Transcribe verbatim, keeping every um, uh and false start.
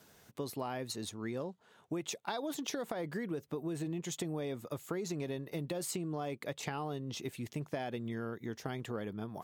people's lives as real, which I wasn't sure if I agreed with, but was an interesting way of, of phrasing it, and, and does seem like a challenge if you think that and you're you're trying to write a memoir.